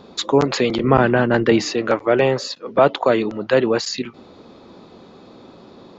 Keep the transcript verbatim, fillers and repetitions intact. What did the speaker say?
Bosco Nsengimana na Ndayisenga Valens batwaye umudali wa Silver